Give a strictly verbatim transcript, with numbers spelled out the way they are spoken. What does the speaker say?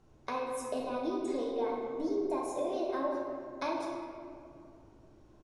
Als Energieträger dient das Öl auch als